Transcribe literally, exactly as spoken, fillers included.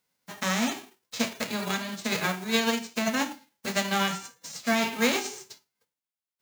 Okay, check that your one and two are really together with a nice straight wrist.